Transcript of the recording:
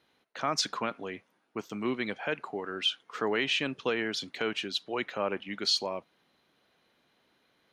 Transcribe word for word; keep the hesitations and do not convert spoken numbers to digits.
Consequently, with the moving of headquarters, Croatian players and coaches boycotted Yugoslavia.